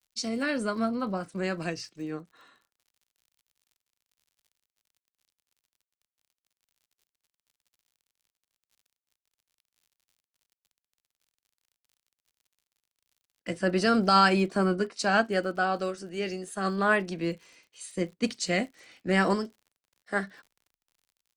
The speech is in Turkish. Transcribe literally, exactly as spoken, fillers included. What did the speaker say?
Şeyler zamanla batmaya başlıyor. E tabii canım, daha iyi tanıdıkça ya da daha doğrusu diğer insanlar gibi hissettikçe veya onun Heh,